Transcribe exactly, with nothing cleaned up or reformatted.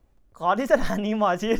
ขอที่สถานีหมอชิด